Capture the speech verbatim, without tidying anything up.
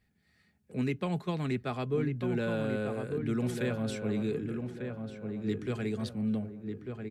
On n'est pas encore dans les paraboles de, la, de l'enfer hein, sur les, de l'enfer hein, sur les, les pleurs et les grincements de dents. Les pleurs et les